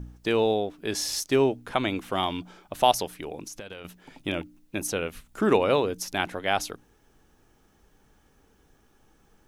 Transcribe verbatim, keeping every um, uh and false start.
still is still coming from a fossil fuel instead of, you know, instead of crude oil, it's natural gas or